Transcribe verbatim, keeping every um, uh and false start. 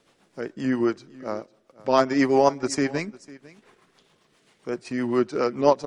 that you would uh, bind the evil one this evening, that you would uh, not